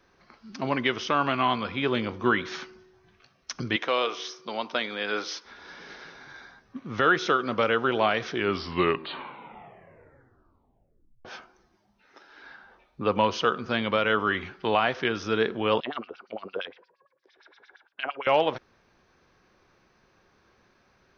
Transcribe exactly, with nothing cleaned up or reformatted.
I want to give a sermon on the healing of grief, because the one thing that is very certain about every life is that the most certain thing about every life is that it will end one day. And we all have